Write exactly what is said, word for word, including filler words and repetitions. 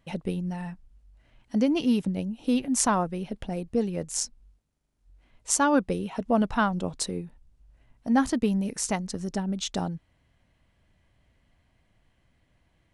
had been there, and in the evening he and Sowerby had played billiards. Sowerby had won a pound or two, and that had been the extent of the damage done.